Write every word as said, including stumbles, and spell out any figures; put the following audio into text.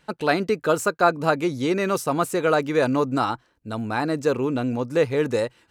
ಕ್ಲೈಂಟಿಗ್ ಕಳ್ಸಕ್ಕಾಗ್ದ್ಹಾಗೆ ಏನೇನೋ ಸಮಸ್ಯೆಗಳಾಗಿವೆ ಅನ್ನೋದ್ನ ನಮ್ ಮ್ಯಾನೇಜರ್ರು ನಂಗ್ ಮೊದ್ಲೇ ಹೇಳ್ದೇ